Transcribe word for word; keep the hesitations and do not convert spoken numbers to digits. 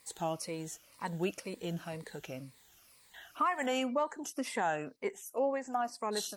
parties and weekly in-home cooking. Hi Renee, welcome to the show. It's always nice for our listeners